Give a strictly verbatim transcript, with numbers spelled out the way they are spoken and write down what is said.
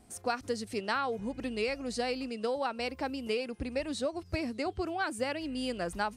Nas quartas de final, o rubro-negro já eliminou o América Mineiro. O primeiro jogo perdeu por um a zero em Minas. Na